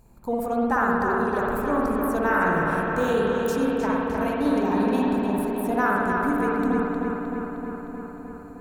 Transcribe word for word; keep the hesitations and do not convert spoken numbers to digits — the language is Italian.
Confrontato il profilo nutrizionale dei circa tremila alimenti confezionati più venduti